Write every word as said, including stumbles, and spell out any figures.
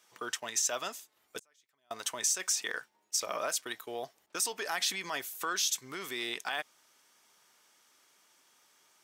October twenty-seventh, but it's actually coming out on the twenty-sixth here. So that's pretty cool. This will be actually be my first movie I